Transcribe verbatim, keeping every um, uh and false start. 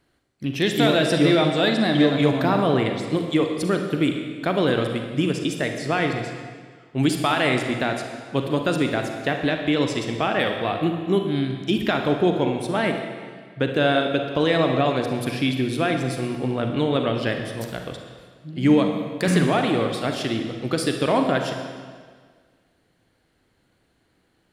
Viņš izstrādājas ar divām zvaigznēm. Jo, jo Kavalieris, nu, jo, saprot, tur bija, Kavalieros bija divas izteiktas zvaigznes, un vispārējais bija tāds, ot, ot, tas bija tāds, ķep, ļep, pielasīsim pārējo klāt. Nu, nu mm. it kā kaut ko, ko mums vajag, bet, bet pa lielam galvenais mums ir šīs divas zvaigznes, un, un nu, Lebrons Džeims nokārtos. Jo, kas ir Warriors atšķirība, un kas ir Toronto atšķirība?